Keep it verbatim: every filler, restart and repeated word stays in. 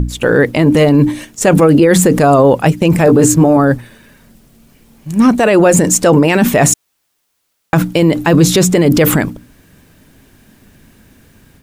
And then several years ago, I think I was more, not that I wasn't still manifesting, and I was just in a different